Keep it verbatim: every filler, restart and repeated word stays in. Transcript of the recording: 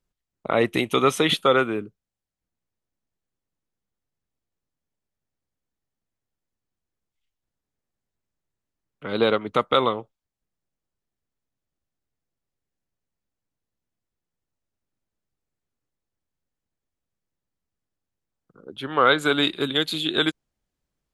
Aí tem toda essa história dele. Aí ele era muito apelão. Demais. Ele, ele antes de, ele